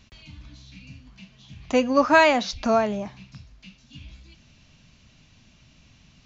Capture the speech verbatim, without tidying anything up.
ты глухая что ли